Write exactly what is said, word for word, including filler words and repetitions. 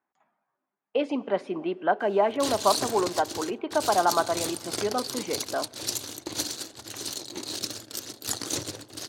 És imprescindible que hi haja una forta voluntat política per a la materialització del projecte.